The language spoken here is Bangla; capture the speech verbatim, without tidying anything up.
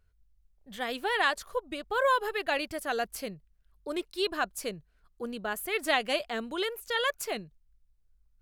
ড্রাইভার আজ খুব বেপরোয়াভাবে গাড়িটা চালাচ্ছেন। উনি কি ভাবছেন উনি বাসের জায়গায় অ্যাম্বুলেন্স চালাচ্ছেন?